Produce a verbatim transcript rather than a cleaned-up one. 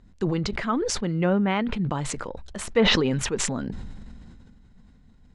The winter comes when no man can bicycle, especially in Switzerland.